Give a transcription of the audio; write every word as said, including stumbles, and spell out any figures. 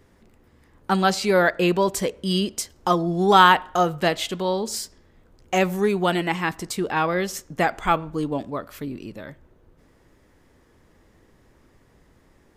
unless you're able to eat a lot of vegetables every one and a half to two hours, that probably won't work for you either.